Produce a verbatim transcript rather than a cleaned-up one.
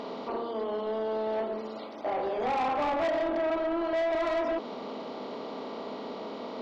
فإذا